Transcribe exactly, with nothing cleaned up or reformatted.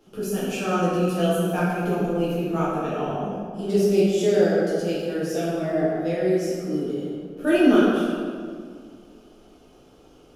percent sure on the details. In fact, I don't believe he brought them at all. He just made sure to take her somewhere very secluded. Pretty much.